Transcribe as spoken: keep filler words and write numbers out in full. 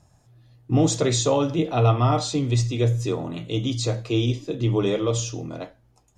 Mostra i soldi alla Mars Investigazioni e dice a Keith di volerlo assumere.